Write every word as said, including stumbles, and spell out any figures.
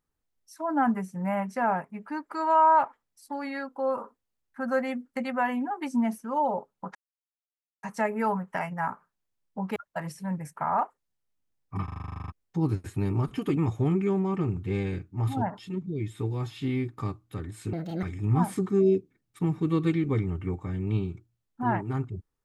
そうなんですね。じゃあ、ゆくゆくは、そういう、こう、フードデリバリーのビジネスをこう立ち上げようみたいな、お計だったりするんですか？ああ、そうですね。まあ、ちょっと今本業もあるんで、まあ、そっはい。ちの方忙しかったりするので、まあ、今はい。すぐ、そのフードデリバリーの業界に、うはい。ん、なんていう